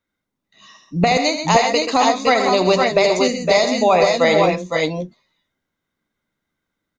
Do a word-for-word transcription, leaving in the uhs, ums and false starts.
Bennett had become friendly with Betty's then boyfriend,